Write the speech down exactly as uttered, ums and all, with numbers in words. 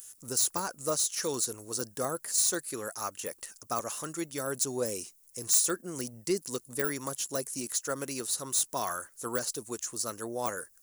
The spot thus chosen was a dark, circular object, about a hundred yards away, and certainly did look very much like the extremity of some spar, the rest of which was under water.